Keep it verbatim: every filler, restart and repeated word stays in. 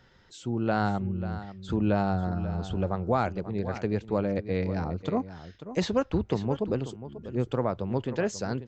sulla, sulla, sulla, sull'avanguardia, quindi realtà virtuale e altro, e soprattutto molto bello, io ho trovato molto interessante